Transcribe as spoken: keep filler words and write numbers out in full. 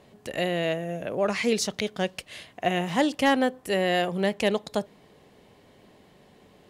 ورحيل شقيقك، هل كانت هناك نقطة